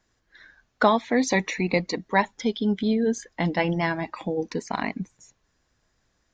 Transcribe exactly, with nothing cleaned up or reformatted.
Golfers are treated to breathtaking views and dynamic hole designs.